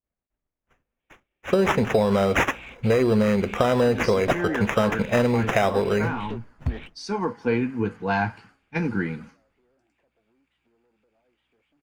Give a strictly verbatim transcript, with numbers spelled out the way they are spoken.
First and foremost, they remain the primary choice for confronting enemy cavalry. Silver-plated with black and green.